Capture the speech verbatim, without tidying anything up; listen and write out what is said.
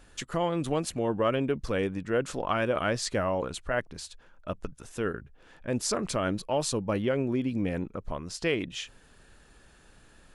Chicrawans once more brought into play the dreadful eye to eye scowl as practiced, up at the third, and sometimes also by young leading men upon the stage.